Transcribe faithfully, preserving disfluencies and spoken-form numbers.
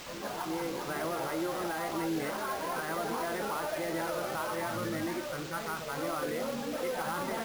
ये ड्राइवर भाइयों का लायक नहीं है। ड्राइवर बेचारे पाँच छः हज़ार और सात हज़ार और महीने की तनख्वाह खाने वाले, ये कहाँ से